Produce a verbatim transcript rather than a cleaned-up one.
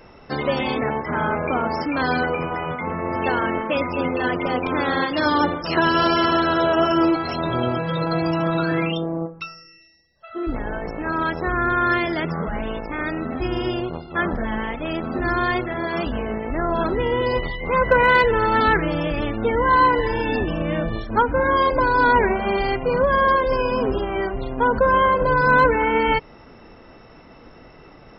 Spin a puff of smoke, start hissing like a can of Coke. Who knows, not I, let's wait and see. I'm glad it's neither you nor me. Your grandma, if you only knew. Oh grandma, if you only knew. Oh grandma, if